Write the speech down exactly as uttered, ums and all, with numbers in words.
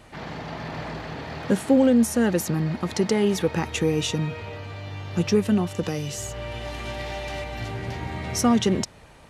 The fallen servicemen of today's repatriation are driven off the base. Sergeant